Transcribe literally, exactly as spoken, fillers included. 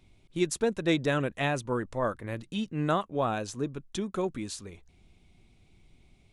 He had spent the day down at Asbury Park and had eaten not wisely but too copiously.